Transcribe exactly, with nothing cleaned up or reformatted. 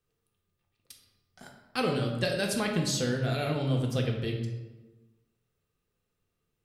I don't know. That, that's my concern. I don't know if it's like a big